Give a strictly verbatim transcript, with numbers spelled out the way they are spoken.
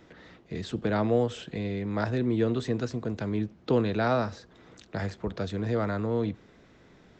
Eh, superamos eh, más del millón doscientas cincuenta mil toneladas las exportaciones de banano y